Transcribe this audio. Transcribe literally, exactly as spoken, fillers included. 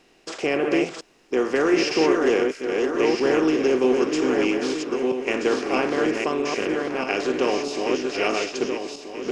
canopy. They're very short-lived. They rarely live over two weeks, and their primary function as adults is just to